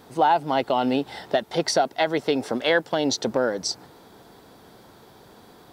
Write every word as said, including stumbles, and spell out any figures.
lav mic on me that picks up everything from airplanes to birds.